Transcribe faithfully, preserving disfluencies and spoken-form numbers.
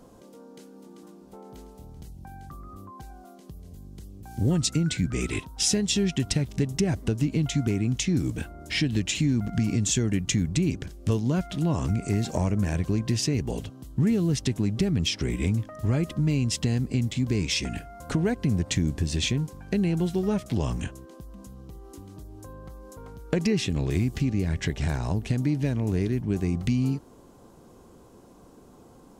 Once intubated, sensors detect the depth of the intubating tube. Should the tube be inserted too deep, the left lung is automatically disabled, realistically demonstrating right mainstem intubation. Correcting the tube position enables the left lung. Additionally, pediatric H A L can be ventilated with a B